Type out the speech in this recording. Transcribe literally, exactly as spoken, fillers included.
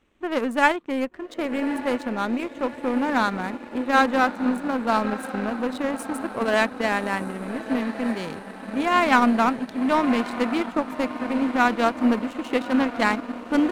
Ve özellikle yakın çevremizde yaşanan birçok soruna rağmen ihracatımızın azalmasını başarısızlık olarak değerlendirmemiz mümkün değil. Diğer yandan iki bin on beşte birçok sektörün ihracatında düşüş yaşanırken fındık